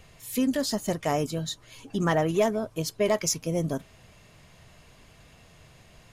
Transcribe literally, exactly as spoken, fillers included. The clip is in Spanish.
Finrod se acerca a ellos y, maravillado, espera que se queden dormidos.